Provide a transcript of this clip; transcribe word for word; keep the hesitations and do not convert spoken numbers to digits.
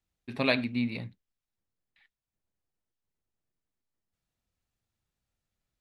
اللي طالع جديد يعني.